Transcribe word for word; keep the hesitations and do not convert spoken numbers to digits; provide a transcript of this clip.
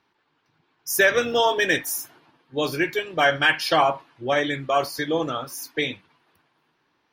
"Seven More Minutes" was written by Matt Sharp while in Barcelona, Spain.